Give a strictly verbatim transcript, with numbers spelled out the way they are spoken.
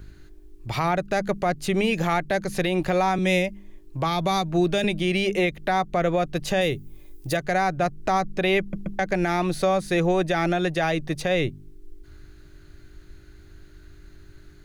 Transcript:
भारतक पच्छिमी घाटक श्रृङ्खलामे बाबा बुदन गिरि एकटा पर्वत छै जकरा दत्तात्रेय पर्वतक नामसँ सेहो जानल जाइत छै।